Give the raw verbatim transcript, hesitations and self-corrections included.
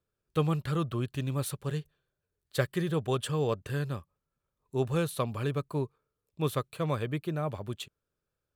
ବର୍ତ୍ତମାନଠାରୁ ଦୁଇ ତିନି ମାସ ପରେ, ଚାକିରିର ବୋଝ ଓ ଅଧ୍ୟୟନ, ଉଭୟ ସମ୍ଭାଳିବାକୁ ମୁଁ ସକ୍ଷମ ହେବି କି ନା ଭାବୁଛି।